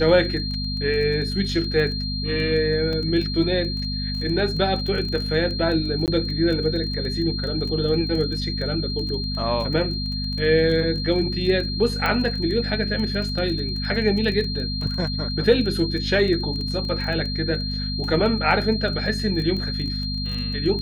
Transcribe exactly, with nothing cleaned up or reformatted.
شواكت، آه، سويتشيرتات، آه، ميلتونات. الناس بقى بتوع الدفايات بقى، الموضه الجديده اللي بدل الكلاسين والكلام ده كله، ده وانا ما بلبسش الكلام ده كله. اه تمام. آه، جوانتيات. بص عندك مليون حاجه تعمل فيها ستايلينج، حاجه جميله جدا. بتلبس وبتتشيك وبتظبط حالك كده. وكمان عارف انت، بحس ان اليوم خفيف. مم. اليوم